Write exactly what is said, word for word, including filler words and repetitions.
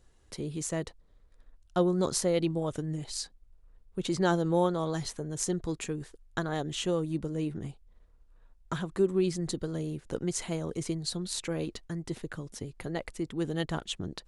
he said. "I will not say any more than this, which is neither more nor less than the simple truth, and I am sure you believe me. I have good reason to believe that Miss Hale is in some strait and difficulty connected with an attachment